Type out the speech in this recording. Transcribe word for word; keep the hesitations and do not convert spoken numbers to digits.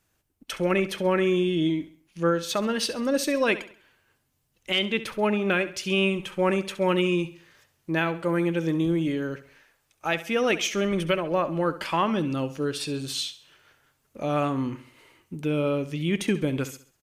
twenty twenty versus, I'm going to say, I'm going to say like end of twenty nineteen, twenty twenty, now going into the new year. I feel like streaming's been a lot more common though versus um, the the YouTube end of